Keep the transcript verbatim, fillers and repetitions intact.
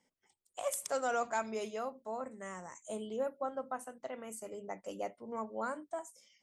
Esto no lo cambio yo por nada. El lío es cuando pasan tres meses, Linda, que ya tú no aguantas,